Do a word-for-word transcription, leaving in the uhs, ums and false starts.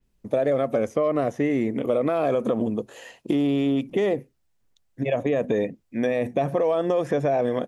Entraría una persona así, no- pero nada del otro mundo. ¿Y qué? Mira, fíjate, me estás probando, o sea, o sea, me,